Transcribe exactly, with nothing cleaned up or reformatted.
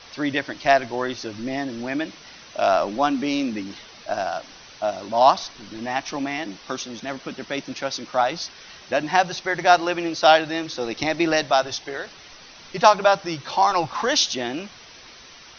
three different categories of men and women. Uh, one being the uh, uh, lost, the natural man, person who's never put their faith and trust in Christ, doesn't have the Spirit of God living inside of them, so they can't be led by the Spirit. He talked about the carnal Christian,